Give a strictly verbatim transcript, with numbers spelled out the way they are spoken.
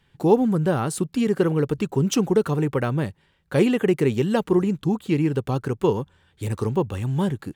கோபம் வந்தா சுத்தி இருக்கறவங்கள பத்தி கொஞ்சம் கூட கவலைப்படாம கையில கிடைக்கிற எல்லா பொருளையும் தூக்கி எறியறத பாக்கறப்போ எனக்கு ரொம்ப பயமா இருக்கு.